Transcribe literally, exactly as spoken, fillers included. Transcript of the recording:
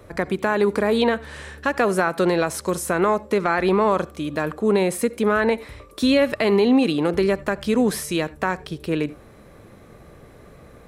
La capitale ucraina ha causato nella scorsa notte vari morti. Da alcune settimane Kiev è nel mirino degli attacchi russi, attacchi che le